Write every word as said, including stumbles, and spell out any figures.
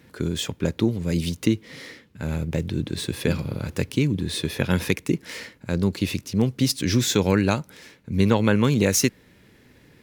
que sur plateau, on va éviter euh, bah de, de se faire attaquer ou de se faire infecter. Euh, donc effectivement, Piste joue ce rôle-là, mais normalement, il est assez